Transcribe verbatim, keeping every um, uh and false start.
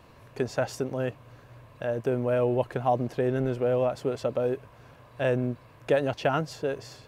consistently, uh, doing well, working hard in training as well. That's what it's about, and getting your chance. It's